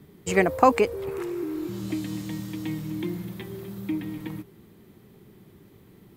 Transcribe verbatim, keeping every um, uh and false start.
You're gonna poke it.